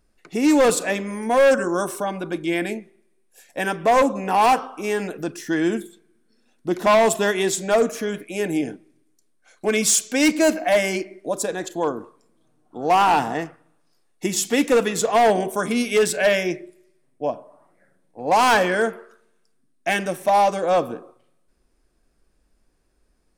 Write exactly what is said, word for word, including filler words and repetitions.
He was a murderer from the beginning, and abode not in the truth, because there is no truth in him. When he speaketh a, what's that next word? Lie. He speaketh of his own, for he is a, what? Liar, and the father of it.